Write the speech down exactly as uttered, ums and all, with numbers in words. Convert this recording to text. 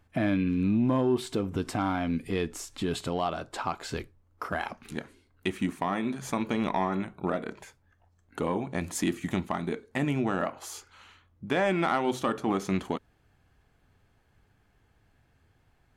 And most of the time, it's just a lot of toxic crap. Yeah. If you find something on Reddit, go and see if you can find it anywhere else. Then I will start to listen to it.